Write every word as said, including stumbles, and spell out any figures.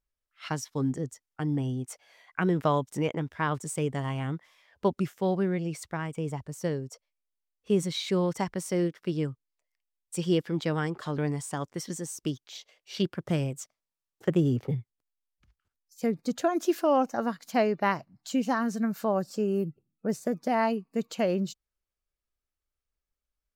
has funded and made. I'm involved in it and I'm proud to say that I am. But before we release Friday's episode, here's a short episode for you to hear from Joanne Colleran herself. This was a speech she prepared for the evening. So the twenty-fourth of October two thousand fourteen was the day that changed